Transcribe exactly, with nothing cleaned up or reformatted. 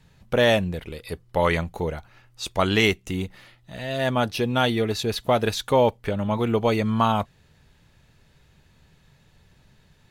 prenderle. E poi ancora Spalletti, eh ma a gennaio le sue squadre scoppiano, ma quello poi è matto.